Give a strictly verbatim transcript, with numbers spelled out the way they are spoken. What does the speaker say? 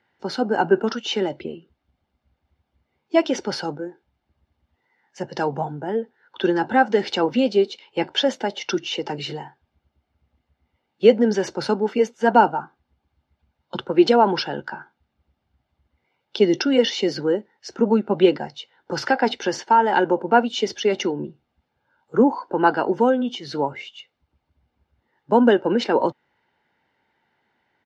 Sposoby, aby poczuć się lepiej. Jakie sposoby? Zapytał bąbel, który naprawdę chciał wiedzieć, jak przestać czuć się tak źle. Jednym ze sposobów jest zabawa, odpowiedziała muszelka. Kiedy czujesz się zły, spróbuj pobiegać, poskakać przez fale albo pobawić się z przyjaciółmi. Ruch pomaga uwolnić złość. Bąbel pomyślał o